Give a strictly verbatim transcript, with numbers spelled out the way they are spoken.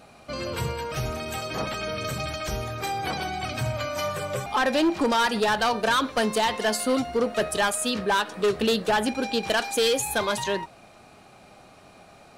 अरविंद कुमार यादव, ग्राम पंचायत रसूलपुर पचासी, ब्लॉक देवकली, गाजीपुर की तरफ से समस्त